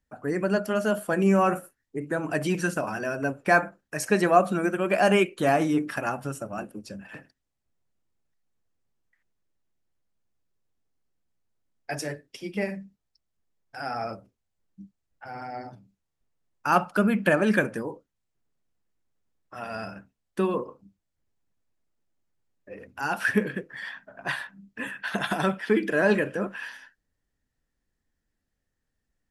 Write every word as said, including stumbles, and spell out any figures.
ये मतलब थोड़ा सा फनी और एकदम अजीब सा सवाल है। मतलब क्या इसका जवाब सुनोगे तो कहोगे अरे क्या ये खराब सा सवाल पूछा है। अच्छा ठीक है। आ, आ, आप कभी ट्रेवल करते हो? आ, तो आप आप कभी ट्रेवल करते हो?